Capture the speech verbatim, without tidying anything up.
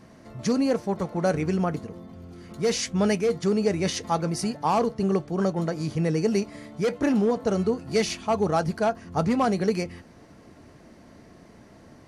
Junior photo ಕೂಡ reveal ಮಾಡಿದ್ರು. ಯಶ್ ಮನೆಗೆ ಜೂನಿಯರ್ ಯಶ್ ಆಗಮಿಸಿ ಆರು ತಿಂಗಳು ಪೂರ್ಣಗೊಂಡ ಈ ಹಿನ್ನೆಲೆಯಲ್ಲಿ ಏಪ್ರಿಲ್ ಮೂವತ್ತರಂದು ಯಶ್ ಹಾಗೂ ರಾಧಿಕಾ ಅಭಿಮಾನಿಗಳಿಗೆ